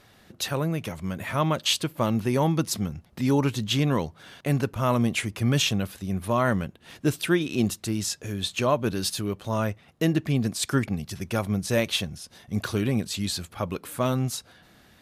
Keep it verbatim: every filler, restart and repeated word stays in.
telling the government how much to fund the Ombudsman, the Auditor-General and the Parliamentary Commissioner for the Environment, the three entities whose job it is to apply independent scrutiny to the government's actions, including its use of public funds.